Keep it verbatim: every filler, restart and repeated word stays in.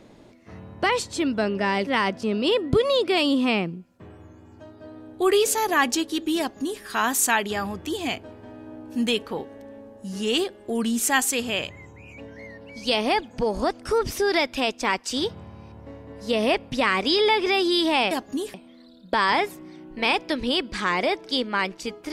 पश्चिम बंगाल राज्य में बुनी गई हैं। उड़ीसा राज्य की भी अपनी खास साड़ियाँ होती हैं। देखो, ये उड़ीसा से है। यह बहुत खूबसूरत है चाची, यह प्यारी लग रही है। अपनी बाज, मैं तुम्हें भारत के मानचित्र